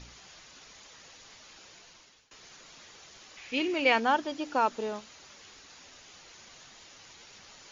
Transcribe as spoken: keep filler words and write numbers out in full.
фильмы леонардо ди каприо